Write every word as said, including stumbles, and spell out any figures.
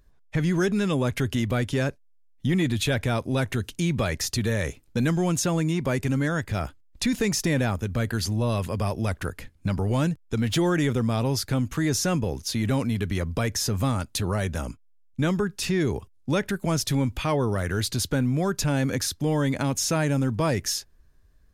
Have you ridden an electric e-bike yet? You need to check out Lectric E-Bikes today, the number one selling e-bike in America. Two things stand out that bikers love about Lectric. Number one, the majority of their models come pre-assembled, so you don't need to be a bike savant to ride them. Number two, Lectric wants to empower riders to spend more time exploring outside on their bikes.